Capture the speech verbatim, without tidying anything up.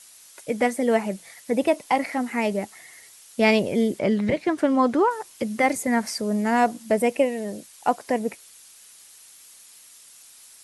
الدرس الواحد. فدي كانت ارخم حاجة. يعني ال- الرخم في الموضوع الدرس نفسه، ان انا بذاكر اكتر